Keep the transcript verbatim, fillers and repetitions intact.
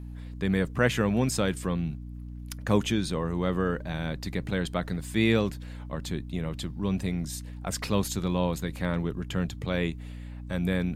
They may have pressure on one side from coaches or whoever uh, to get players back in the field, or to, you know, to run things as close to the law as they can with return to play. And then